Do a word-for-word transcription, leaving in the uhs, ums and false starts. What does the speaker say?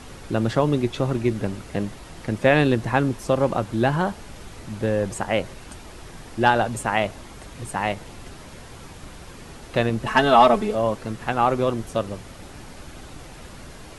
لما شاومينج اتشهر جدا كان كان فعلا الامتحان متسرب قبلها ب... بساعات. لا لا بساعات بساعات كان امتحان العربي اه كان امتحان العربي هو اللي متسرب.